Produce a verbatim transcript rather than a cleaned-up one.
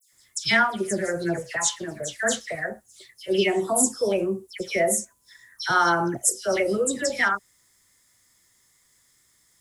town because there was no distraction of their church there. They began homeschooling the kids. Um, so they moved into a town.